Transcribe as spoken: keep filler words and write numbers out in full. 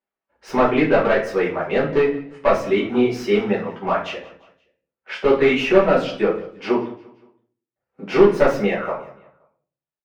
Смогли добрать свои моменты в последние семь минут матча. Что-то еще нас ждет, Джуд? Джуд со смехом.